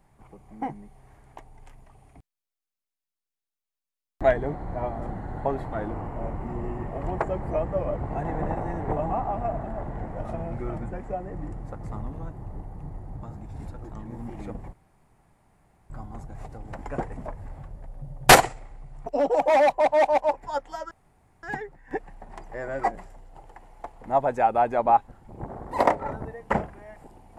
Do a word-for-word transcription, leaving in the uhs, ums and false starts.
Konuşmayalım. Tamam. Konuşmayalım. Ama saksan da var. Hani ben neredeydim? Aha aha aha. Gördüm. Saksan ne bileyim? Saksanım var. Vazgeçtim saksanımı unutacağım. Kamaz kaçtı o. Gayret. Ooo patladı. Evet. Ne yapacaktı acaba?